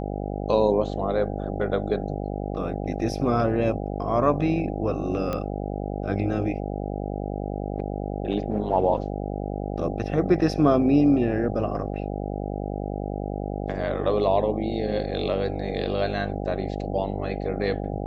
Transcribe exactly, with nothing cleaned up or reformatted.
اه بسمع راب، بحب الراب جدا. طيب بتسمع راب عربي ولا أجنبي؟ الاتنين مع بعض. طب بتحب تسمع مين من الراب العربي؟ آه، الراب العربي، آه، الأغاني الغني عن التعريف طبعا مايكل راب.